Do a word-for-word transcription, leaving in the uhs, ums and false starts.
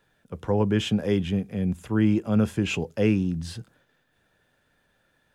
a prohibition agent, and three unofficial aides.